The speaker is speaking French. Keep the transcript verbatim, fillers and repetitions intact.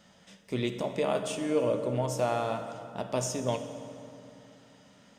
que les températures commencent à, à passer dans,